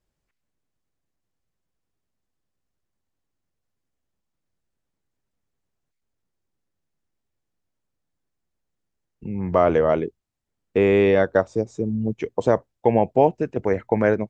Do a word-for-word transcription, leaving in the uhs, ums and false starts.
Mm, Vale, vale. Eh, acá se hace mucho, o sea, como postre te podías comer, no